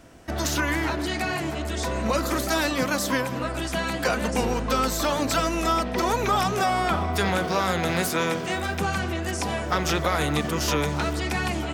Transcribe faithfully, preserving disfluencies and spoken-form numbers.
Мой хрустальный рассвет, как будто солнце над туманом. Ты мой пламенный свет, обжигай, не туши.